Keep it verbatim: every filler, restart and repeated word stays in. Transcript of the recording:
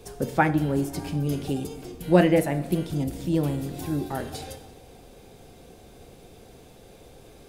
with finding ways to communicate what it is I'm thinking and feeling through art.